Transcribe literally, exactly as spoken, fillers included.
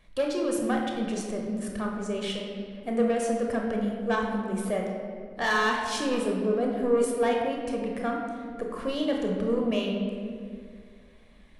Genji was much interested in this conversation, and the rest of the company laughingly said, "Ah, she is a woman who is likely to become the queen of the Blue Main."